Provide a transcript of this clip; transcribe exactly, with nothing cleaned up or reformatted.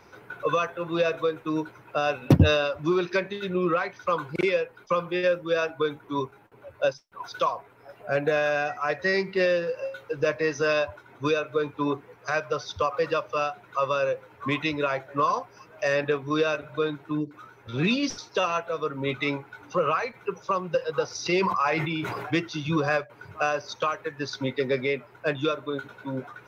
what we are going to, uh, uh, we will continue right from here, from where we are going to uh, stop. And uh, I think uh, that is, uh, we are going to have the stoppage of uh, our meeting right now, and we are going to restart our meeting right from the, the same I D which you have uh, started this meeting again, and you are going to